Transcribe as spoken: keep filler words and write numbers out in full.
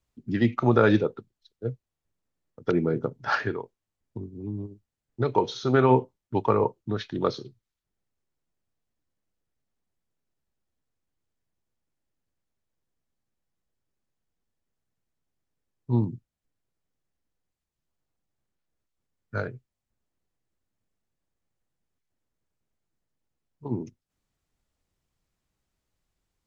リリックも大事だってことですよね。当たり前だだけど。うん。なんかおすすめのボカロの人います？うん。はい。うん。